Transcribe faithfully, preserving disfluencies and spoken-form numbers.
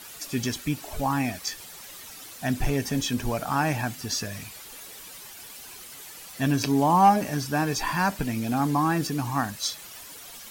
is to just be quiet and pay attention to what I have to say. And as long as that is happening in our minds and hearts,